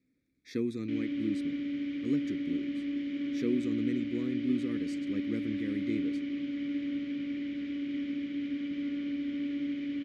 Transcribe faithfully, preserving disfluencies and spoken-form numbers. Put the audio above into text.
Shows on white bluesmen, electric blues. Shows on the many blind blues artists like Reverend Gary Davis.